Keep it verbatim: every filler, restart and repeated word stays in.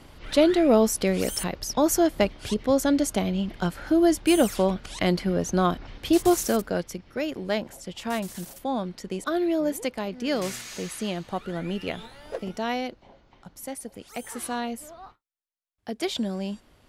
Gender role stereotypes also affect people's understanding of who is beautiful and who is not. People still go to great lengths to try and conform to these unrealistic ideals they see in popular media. They diet, obsessively exercise. Additionally,